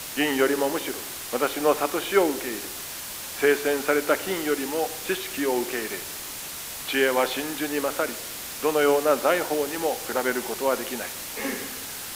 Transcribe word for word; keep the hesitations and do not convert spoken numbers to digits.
銀よりもむしろ私の悟しを受け入れ、精錬された金よりも知識を受け入れ、知恵は真珠に勝り、どのような財宝にも比べることはできない。